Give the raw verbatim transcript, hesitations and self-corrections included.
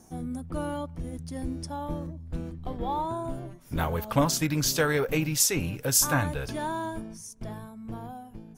And the girl pigeon-toed a wall. Now with class-leading stereo A D C as standard.